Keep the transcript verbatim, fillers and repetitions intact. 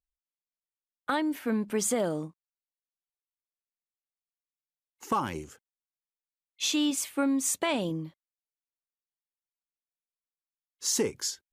I'm from Brazil. five. She's from Spain. six.